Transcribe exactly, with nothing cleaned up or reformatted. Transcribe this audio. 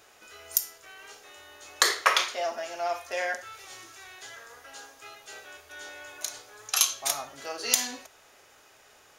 Tail hanging off there. Bobbin goes in.